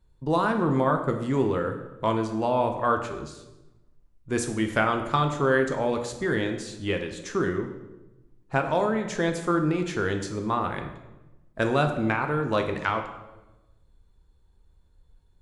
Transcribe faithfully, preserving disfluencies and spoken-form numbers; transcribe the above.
Blind remark of Euler on his law of arches. This will be found contrary to all experience, yet is true, had already transferred nature into the mind, and left matter like an out